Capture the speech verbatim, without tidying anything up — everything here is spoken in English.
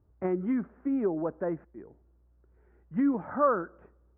and you feel what they feel. You hurt